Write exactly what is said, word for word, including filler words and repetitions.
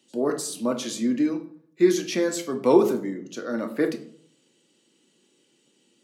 sports as much as you do, here's a chance for both of you to earn a fifty.